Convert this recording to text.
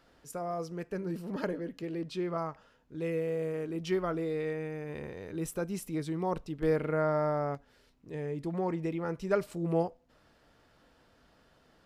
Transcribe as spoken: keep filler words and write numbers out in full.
stava smettendo di fumare perché leggeva le, leggeva le, le statistiche sui morti per uh, eh, i tumori derivanti dal fumo.